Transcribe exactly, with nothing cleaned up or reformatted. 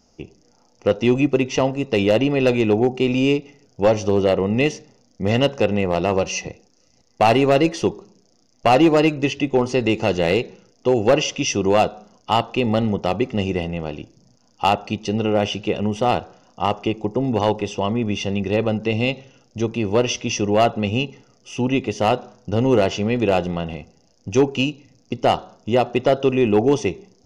प्रतियोगी परीक्षाओं की तैयारी में लगे लोगों के लिए वर्ष दो हज़ार उन्नीस मेहनत करने वाला वर्ष है। पारिवारिक सुख। पारिवारिक दृष्टिकोण से देखा जाए तो वर्ष की शुरुआत आपके मन मुताबिक नहीं रहने वाली। आपकी चंद्र राशि के अनुसार आपके कुटुंब भाव के स्वामी भी शनि ग्रह बनते हैं, जो कि वर्ष की शुरुआत में ही सूर्य के साथ धनु राशि में विराजमान है, जो कि पिता या पिता तुल्य लोगों से